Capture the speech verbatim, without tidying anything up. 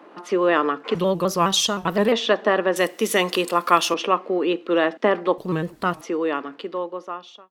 akciójának kidolgozása, a Veresre tervezett tizenkét lakásos lakóépület tervdokumentációjának kidolgozása.